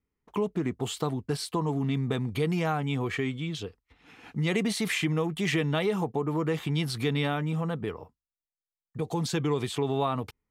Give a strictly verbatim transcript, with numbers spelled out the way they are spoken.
Klopili postavu Testonovu nimbem geniálního šejdíře. Měli by si všimnouti, že na jeho podvodech nic geniálního nebylo. Dokonce bylo vyslovováno